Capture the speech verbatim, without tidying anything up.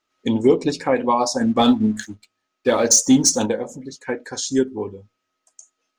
In Wirklichkeit war es ein Bandenkrieg, der als Dienst an der Öffentlichkeit kaschiert wurde.